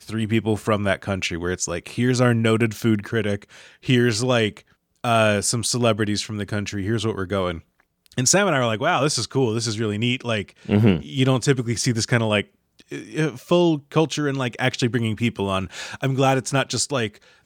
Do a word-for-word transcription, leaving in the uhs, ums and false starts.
three people from that country, where it's like, here's our noted food critic, here's like uh, some celebrities from the country, here's what we're going. And Sam and I were like, wow, this is cool. This is really neat. Like, mm-hmm. you don't typically see this kind of like full culture and like actually bringing people on. I'm glad it's not just like